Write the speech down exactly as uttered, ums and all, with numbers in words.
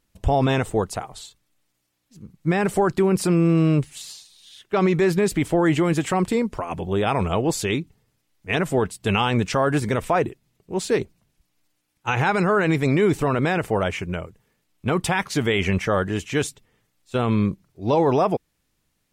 Paul Manafort's house. Is Manafort doing some scummy business before he joins the Trump team? Probably. I don't know. We'll see. Manafort's denying the charges and going to fight it. We'll see. I haven't heard anything new thrown at Manafort, I should note. No tax evasion charges, just some lower level.